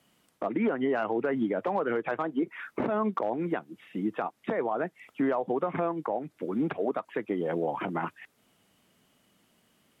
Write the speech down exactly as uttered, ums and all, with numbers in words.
嗱，呢樣嘢又係好得意嘅。當我哋去睇翻，咦，香港人市集，即係話咧要有好多香港本土特色嘅嘢喎，係咪啊？